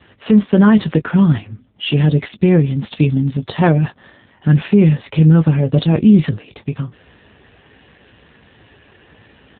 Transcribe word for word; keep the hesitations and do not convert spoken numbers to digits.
Since the night of the crime, she had experienced feelings of terror, and fears came over her that are easily to become.